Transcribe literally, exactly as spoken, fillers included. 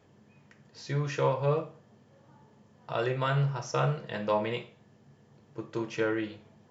Siew Shaw Her Aliman Hassan and Dominic Puthucheary